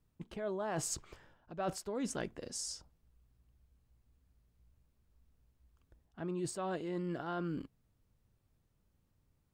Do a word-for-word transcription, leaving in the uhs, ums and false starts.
care less about stories like this. I mean, you saw in um,